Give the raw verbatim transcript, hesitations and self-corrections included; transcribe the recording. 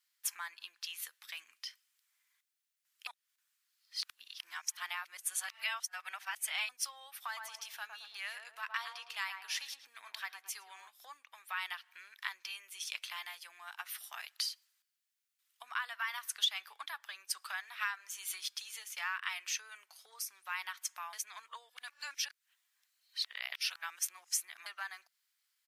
dass man ihm diese bringt. Und so freut sich die Familie über all die kleinen Geschichten und Traditionen rund um Weihnachten, an denen sich ihr kleiner Junge erfreut. Um alle Weihnachtsgeschenke unterbringen zu können, haben sie sich dieses Jahr einen schönen großen Weihnachtsbaum und silbernen